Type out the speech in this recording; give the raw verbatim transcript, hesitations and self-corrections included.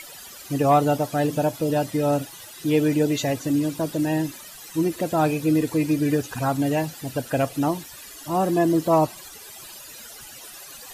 मेरी और ज़्यादा फ़ाइल करप्ट हो जाती और ये वीडियो भी शायद से नहीं होता। तो मैं उम्मीद करता हूँ आगे की मेरी कोई भी वीडियोस ख़राब ना जाए, मतलब करप्ट ना हो। और मैं मिलता हूँ आप